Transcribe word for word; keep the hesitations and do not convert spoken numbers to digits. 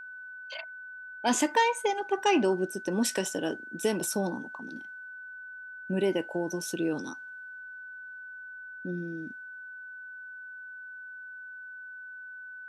あ、社会性の高い動物ってもしかしたら全部そうなのかもね。群れで行動するような。うん。